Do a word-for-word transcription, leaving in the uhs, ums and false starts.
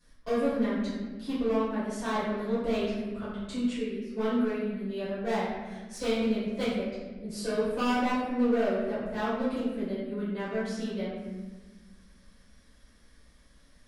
Over the mountain, keep along by the side of a little bay till you come to two trees, one green and the other red, standing in a thicket, and so far back from the road that without looking for them you would never see them.